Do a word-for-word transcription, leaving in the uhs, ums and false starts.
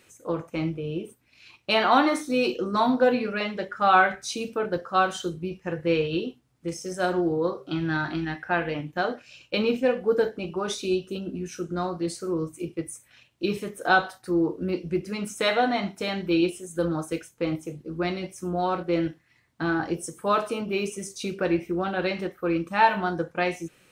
or ten days. And honestly, longer you rent the car, cheaper the car should be per day. This is a rule in a, in a car rental. And if you're good at negotiating, you should know these rules. If it's if it's up to between seven and ten days is the most expensive. When it's more than uh, it's fourteen days is cheaper. If you want to rent it for entire month, the price is